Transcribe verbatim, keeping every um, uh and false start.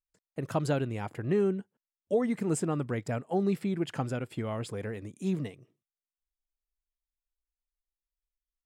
and comes out in the afternoon, or you can listen on the Breakdown Only feed, which comes out a few hours later in the evening.